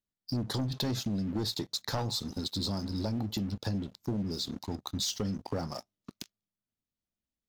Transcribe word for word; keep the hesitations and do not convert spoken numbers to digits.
In computational linguistics, Carlson has designed a language-independent formalism called constraint grammar.